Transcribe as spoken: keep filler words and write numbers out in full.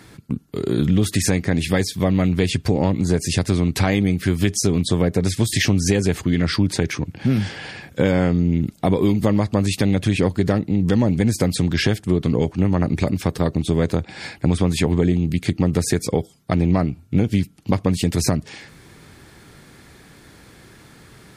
lustig sein kann. Ich weiß, wann man welche Pointen setzt. Ich hatte so ein Timing für Witze und so weiter. Das wusste ich schon sehr, sehr früh in der Schulzeit schon. Hm. Ähm, aber irgendwann macht man sich dann natürlich auch Gedanken, wenn man, wenn es dann zum Geschäft wird und auch, ne, man hat einen Plattenvertrag und so weiter, dann muss man sich auch überlegen, wie kriegt man das jetzt auch an den Mann? Ne? Wie macht man sich interessant?